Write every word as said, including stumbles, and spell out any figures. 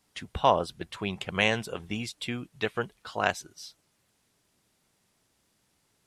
to pause between commands of these two different classes.